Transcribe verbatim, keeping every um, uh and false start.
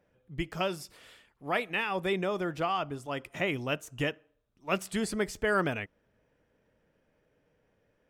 because right now they know their job is like, hey, let's get, let's do some experimenting.